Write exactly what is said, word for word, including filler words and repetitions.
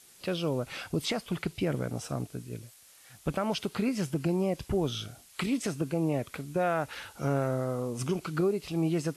тяжелая. Вот сейчас только первая на самом-то деле. Потому что кризис догоняет позже. Кризис догоняет, когда э, с громкоговорителями ездят